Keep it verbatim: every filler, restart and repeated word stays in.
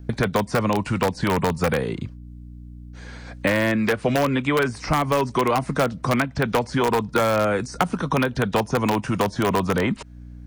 seven oh two dot co dot za. And for more Nigiwe's travels, go to africa connected dot co. Uh, it's africa connected dot seven oh two dot co dot za.